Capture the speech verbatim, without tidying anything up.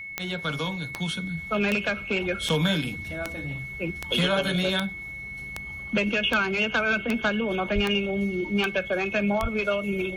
Ella, perdón, excúseme. Someli Castillo. Someli. ¿Qué edad tenía? Sí. ¿Qué edad tenía? veintiocho años. Ella estaba en salud, no tenía ningún ni antecedente mórbido ni ningún